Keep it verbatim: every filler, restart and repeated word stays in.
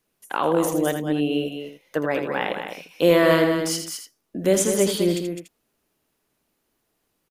always led me the right way. And this is a huge